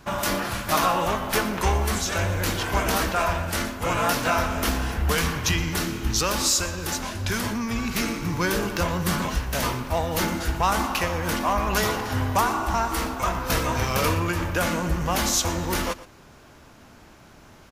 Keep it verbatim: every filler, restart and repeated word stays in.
I'll walk them golden stairs when I die, when I die. When Jesus says to me, well done, and all my cares are laid by, I'll lay down my soul.